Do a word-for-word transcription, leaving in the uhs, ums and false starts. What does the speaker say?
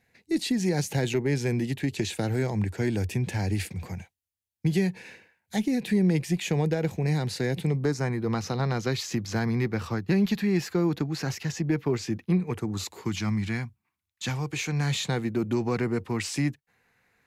یه چیزی از تجربه زندگی توی کشورهای آمریکای لاتین تعریف میکنه. میگه اگه توی مکزیک شما در خونه همسایه‌تون رو بزنید و مثلا ازش سیب زمینی بخواید یا اینکه توی ایستگاه اتوبوس از کسی بپرسید این اتوبوس کجا میره، جوابش رو نشنوید و دوباره بپرسید،